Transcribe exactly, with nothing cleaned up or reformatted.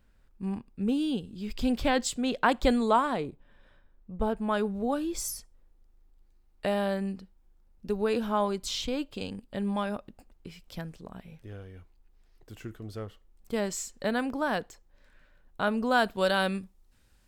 M- me, you can catch me. I can lie. But my voice and the way how it's shaking and my... You can't lie. Yeah, yeah. The truth comes out. Yes, and I'm glad. I'm glad what I'm